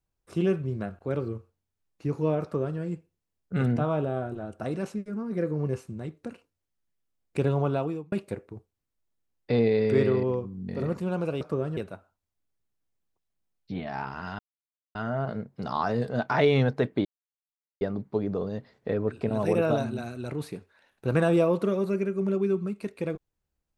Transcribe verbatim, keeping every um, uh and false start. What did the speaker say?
Healer ni me acuerdo. Que yo jugaba harto daño ahí. Mm, Estaba la, la Tyra, ¿sí o no? Que era como un sniper. Que era como la Widowmaker, pues. eh, Pero, pero no eh, tiene una metralleta de daño. Quieta. ya. Ah, no, eh, ahí me estáis pillando un poquito, eh, eh, porque no La me Tyra era acuerdo. la, la, la Rusia. Pero también había otro, otro que era como la Widowmaker, que era